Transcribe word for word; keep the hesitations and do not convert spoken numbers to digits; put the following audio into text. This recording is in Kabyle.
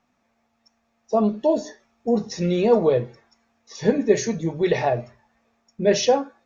Tameṭṭut ur d-tenni awal, tefhem d acu i d-yewwi lḥal, maca